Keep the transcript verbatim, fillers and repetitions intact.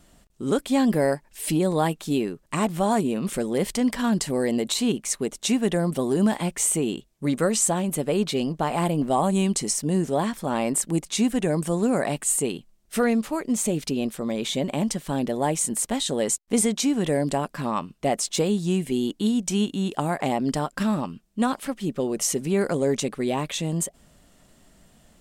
Look younger, feel like you. Add volume for lift and contour in the cheeks with Juvederm Voluma X C. Reverse signs of aging by adding volume to smooth laugh lines with Juvederm Volure X C. For important safety information and to find a licensed specialist, visit Juvederm dot com. That's J U V E D E R M dot com. Not for people with severe allergic reactions.